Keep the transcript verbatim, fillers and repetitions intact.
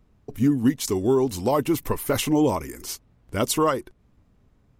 You reach the world's largest professional audience. That's right.